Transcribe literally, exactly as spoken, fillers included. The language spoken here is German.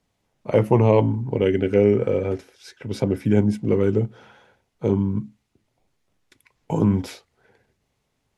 iPhone haben oder generell, äh, halt, ich glaube, das haben ja viele Handys mittlerweile. Ähm, und